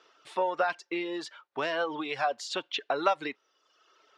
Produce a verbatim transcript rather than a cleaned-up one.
For that is, well, we had such a lovely